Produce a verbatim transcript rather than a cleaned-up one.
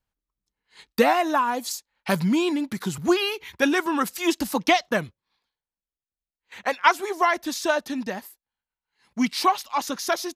Their lives have meaning because we, the living, refuse to forget them. And as we ride to certain death, we trust our successors